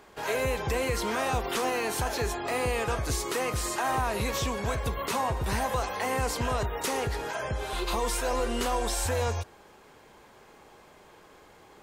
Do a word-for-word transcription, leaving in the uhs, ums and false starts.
Every day is mail class, I just add up the stacks. I hit you with the pump, have an asthma attack. Wholesaler, no sell.